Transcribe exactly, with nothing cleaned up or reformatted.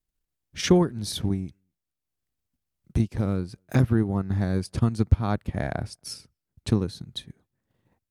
short and sweet, because everyone has tons of podcasts to listen to.